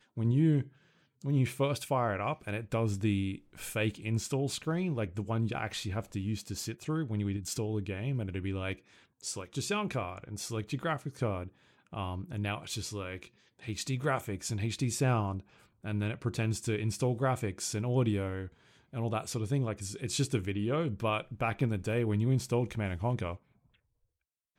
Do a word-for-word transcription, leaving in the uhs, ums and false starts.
when you when you first fire it up and it does the fake install screen, like the one you actually have to use to sit through when you would install a game, and it'd be like, select your sound card and select your graphics card. Um, and now it's just like H D graphics and H D sound. And then it pretends to install graphics and audio and all that sort of thing. Like it's, it's just a video. But back in the day when you installed Command and Conquer,